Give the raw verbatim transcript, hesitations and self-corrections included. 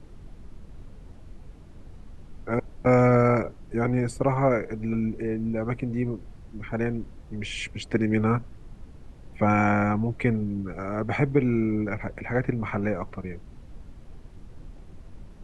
آه يعني الصراحة ال- الأماكن دي حاليا مش مشتري منها. فممكن آه بحب ال- الحاجات المحلية أكتر يعني.